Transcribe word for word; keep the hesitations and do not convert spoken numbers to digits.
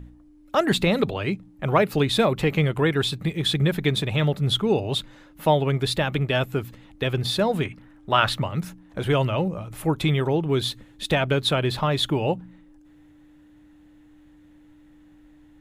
Understandably, and rightfully so, taking a greater significance in Hamilton schools following the stabbing death of Devin Selvey last month. As we all know, uh, the fourteen-year-old was stabbed outside his high school.